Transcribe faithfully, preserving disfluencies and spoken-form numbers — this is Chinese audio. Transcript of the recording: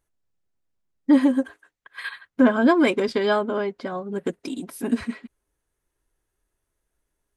对，好像每个学校都会教那个笛子。